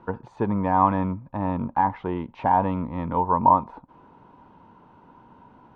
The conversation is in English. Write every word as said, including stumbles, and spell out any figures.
sitting down and, and actually chatting in over a month.